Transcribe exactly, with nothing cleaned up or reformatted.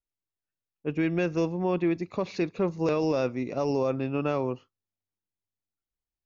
Rydw i'n meddwl fy mod i wedi colli'r cyfle olaf i alw arnyn nhw nawr.